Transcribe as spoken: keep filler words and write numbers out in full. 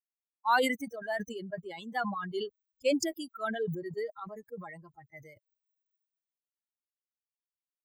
ஆயிரத்தி தொள்ளாயிரத்தி எண்பத்தி ஐந்தாம் ஆண்டில் கென்டக்கி கர்னல் விருது அவருக்கு வழங்கப்பட்டது.